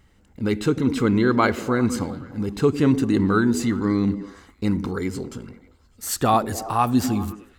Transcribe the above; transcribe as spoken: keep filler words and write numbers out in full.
And they took him to a nearby friend's home, and they took him to the emergency room in Brazelton. Scott is obviously